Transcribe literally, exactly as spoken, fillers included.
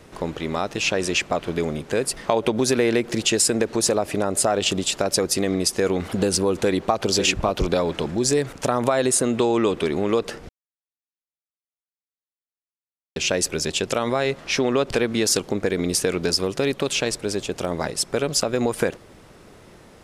comprimate, șaizeci și patru de unități. Autobuzele electrice sunt depuse la finanțare și licitația o ține Ministerul Dezvoltării, patruzeci și patru de autobuze. Tramvaiele sunt două loturi, un lot șaisprezece tramvaie și un lot trebuie să-l cumpere Ministerul Dezvoltării, tot șaisprezece tramvaie. Sperăm să avem oferte.